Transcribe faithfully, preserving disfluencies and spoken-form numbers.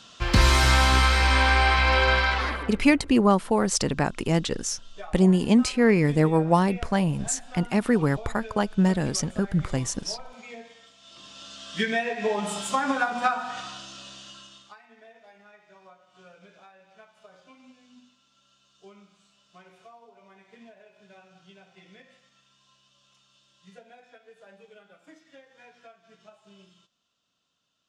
It appeared to be well forested about the edges, but in the interior there were wide plains and everywhere park-like meadows and open places.